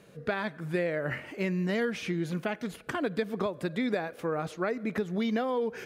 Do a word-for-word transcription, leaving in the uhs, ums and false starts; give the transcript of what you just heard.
back there in their shoes. In fact, it's kind of difficult to do that for us, right? Because we know